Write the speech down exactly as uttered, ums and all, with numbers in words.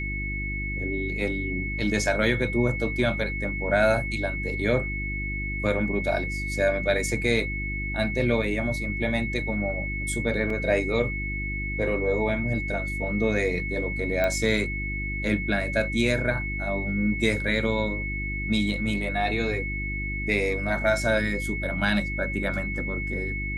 El, el, el desarrollo que tuvo esta última per- temporada y la anterior fueron brutales. O sea, me parece que antes lo veíamos simplemente como un superhéroe traidor, pero luego vemos el trasfondo de, de lo que le hace el planeta Tierra a un guerrero mille- milenario de, de una raza de supermanes prácticamente, porque